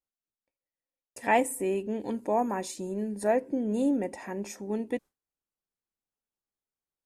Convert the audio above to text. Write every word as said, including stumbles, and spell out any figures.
Kreissägen und Bohrmaschinen sollten nie mit Handschuhen bedient werden.